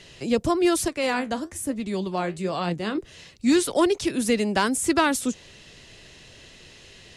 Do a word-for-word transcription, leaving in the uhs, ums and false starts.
Yapamıyorsak eğer daha kısa bir yolu var diyor Adem. yüz on iki üzerinden siber suç